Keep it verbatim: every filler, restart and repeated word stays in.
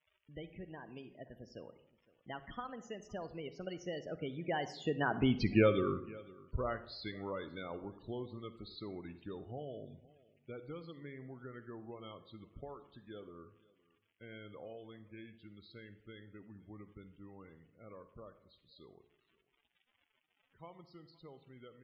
they could not meet at the facility. Now, common sense tells me if somebody says, okay, you guys should not be together practicing right now, we're closing the facility, go home, that doesn't mean we're going to go run out to the park together and all engage in the same thing that we would have been doing at our practice facility. Common sense tells me that